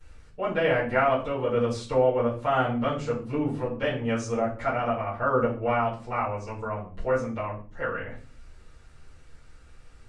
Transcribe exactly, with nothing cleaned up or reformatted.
One day I galloped over to the store with a fine bunch of blue verbenias that I cut out of a herd of wild flowers over on Poison Dog Prairie.